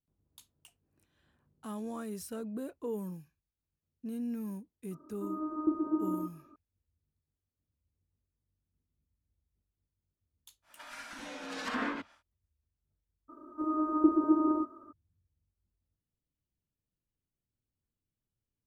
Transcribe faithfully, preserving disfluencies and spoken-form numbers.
Àwọn ìsọgbé oòrùn nínú ètò oòrùn.